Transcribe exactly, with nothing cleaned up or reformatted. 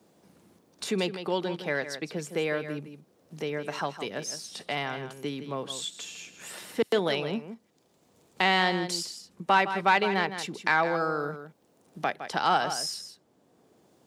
to make, to make golden, golden carrots because, because they are the, the they are the healthiest and the most filling. And by providing that to our, by, to us,